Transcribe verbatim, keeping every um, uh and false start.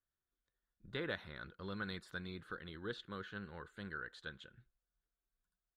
DataHand eliminates the need for any wrist motion or finger extension.